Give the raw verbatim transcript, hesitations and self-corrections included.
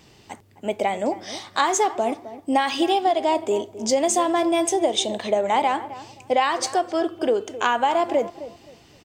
मित्रांनो, आज आपण नाही रे वर्गातील जनसामान्यांचं दर्शन घडवणारा राज कपूर कृत आवारा प्र